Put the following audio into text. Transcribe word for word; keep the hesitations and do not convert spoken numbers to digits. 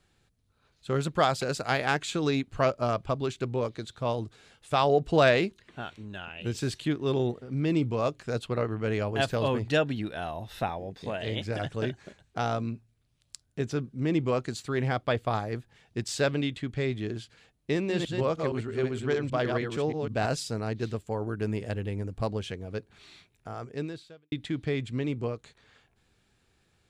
So there's a process. I actually pro- uh, published a book. It's called Foul Play. Uh, nice. It's this cute little mini book. That's what everybody always tells me. F O W L, Foul Play. Exactly. um, it's a mini book. It's three and a half by five. It's seventy-two pages. In this book, it was it was written by Rachel Bess, and I did the foreword and the editing and the publishing of it. Um, in this seventy-two page mini book,